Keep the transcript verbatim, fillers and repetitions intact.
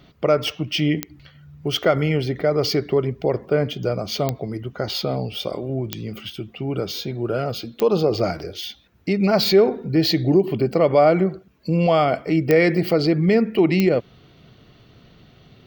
para discutir os caminhos de cada setor importante da nação, como educação, saúde, infraestrutura, segurança, em todas as áreas. E nasceu desse grupo de trabalho uma ideia de fazer mentoria.